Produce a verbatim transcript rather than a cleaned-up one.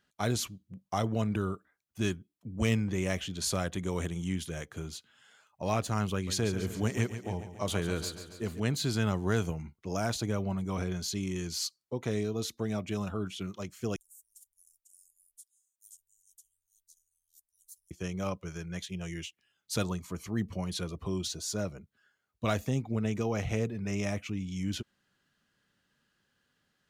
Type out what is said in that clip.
I just I wonder that when they actually decide to go ahead and use that, because a lot of times, like you said, if when if, well, I'll say this: if Wentz is in a rhythm, the last thing I want to go ahead and see is, okay, let's bring out Jalen Hurts and like feel like thing up, and then next thing you know, you're settling for three points as opposed to seven. But I think when they go ahead and they actually use